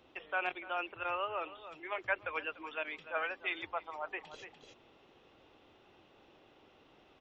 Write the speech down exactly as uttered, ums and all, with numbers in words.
és tan amic de l'entrenador, doncs a mi m'encanta guanyar els meus amics, a veure si li passa el mateix.